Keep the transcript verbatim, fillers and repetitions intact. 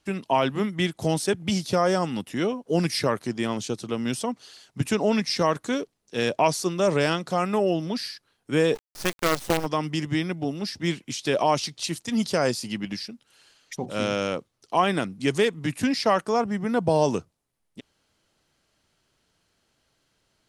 bütün albüm bir konsept, bir hikaye anlatıyor. on üç şarkıydı yanlış hatırlamıyorsam. Bütün on üç şarkı e, aslında reenkarne olmuş ve tekrar sonradan birbirini bulmuş bir işte aşık çiftin hikayesi gibi düşün. Çok iyi. Ee, aynen ya, ve bütün şarkılar birbirine bağlı.